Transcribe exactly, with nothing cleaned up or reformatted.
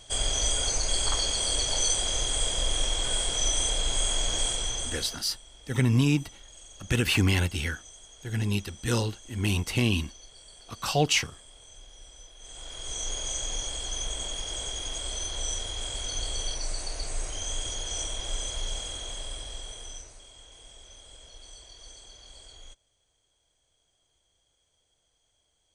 Business. They're going to need a bit of humanity here. They're going to need to build and maintain a culture.